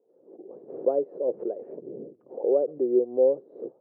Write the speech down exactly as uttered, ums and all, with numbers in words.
spice of life. What do you most